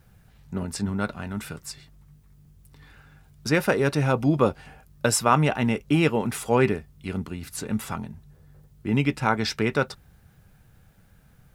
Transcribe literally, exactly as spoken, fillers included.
neunzehnhunderteinundvierzig. Sehr verehrter Herr Buber, es war mir eine Ehre und Freude, Ihren Brief zu empfangen. Wenige Tage später